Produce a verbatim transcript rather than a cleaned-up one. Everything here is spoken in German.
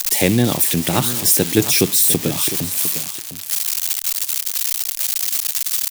Antennen auf dem Dach ist der Blitzschutz zu beachten.